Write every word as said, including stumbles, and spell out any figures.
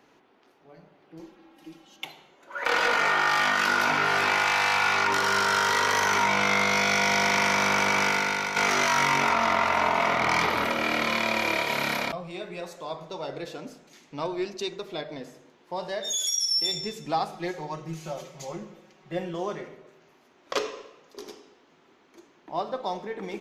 One, two, three, start. Now here we have stopped the vibrations. Now we will check the flatness. For that, take this glass plate over this uh, mold, then lower it. All the concrete mix